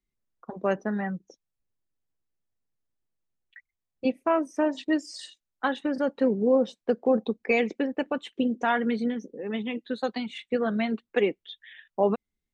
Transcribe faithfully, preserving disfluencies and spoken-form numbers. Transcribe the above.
completamente. E fazes às vezes às vezes ao teu gosto, da cor que tu queres, depois até podes pintar, imagina imagina que tu só tens filamento preto, ou